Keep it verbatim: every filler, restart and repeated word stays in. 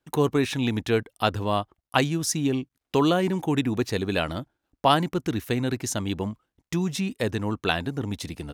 Corporation limited അഥവാ IOCL തൊള്ളായിരം കോടി രൂപ ചെലവിലാണ് പാനിപ്പത്ത് റിഫൈനറിക്ക് സമീപം ടു ജി എഥനോൾ പ്ലാന്റ് നിർമ്മിച്ചിരിക്കുന്നത്.